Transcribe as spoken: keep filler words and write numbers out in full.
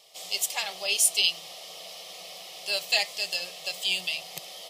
it's kind of wasting the effect of the, the fuming.